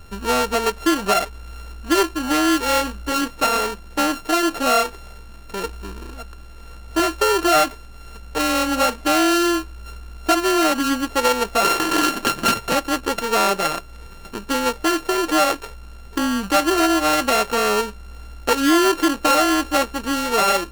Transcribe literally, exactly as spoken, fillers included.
Rules Limit two wet. This rule is based on first-time clicks, first-time clicks, and what they, something that will be easy for them to follow. That's what this is all about. It's being a first-time click who doesn't have a lot of background, but you can follow this recipe like